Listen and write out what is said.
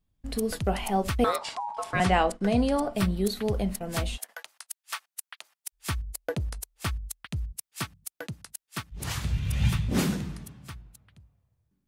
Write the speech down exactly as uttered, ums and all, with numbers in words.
Tools Pro help page, find out manual and useful information.